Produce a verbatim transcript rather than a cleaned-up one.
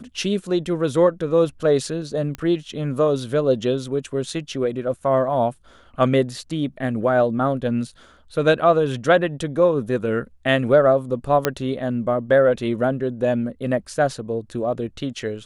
chiefly to resort to those places and preach in those villages which were situated afar off, amid steep and wild mountains, so that others dreaded to go thither, and whereof the poverty and barbarity rendered them inaccessible to other teachers.